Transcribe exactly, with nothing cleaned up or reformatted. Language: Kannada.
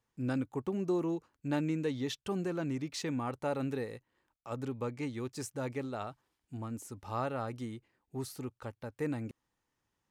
ನನ್ ಕುಟುಂಬ್ದೋರು ನನ್ನಿಂದ ಎಷ್ಟೊಂದೆಲ್ಲ ನಿರೀಕ್ಷೆ ಮಾಡ್ತಾರಂದ್ರೆ ಅದ್ರ್ ಬಗ್ಗೆ ಯೋಚಿಸ್ದಾಗೆಲ್ಲ ಮನ್ಸ್ ಭಾರ ಆಗಿ ಉಸ್ರು ಕಟ್ಟತ್ತೆ ನಂಗೆ.